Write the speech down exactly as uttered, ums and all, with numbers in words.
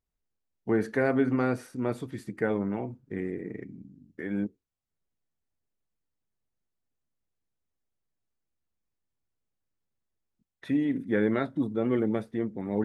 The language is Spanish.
Pues cada vez más, más sofisticado, ¿no? Eh, el, sí, y además, pues dándole más tiempo, ¿no?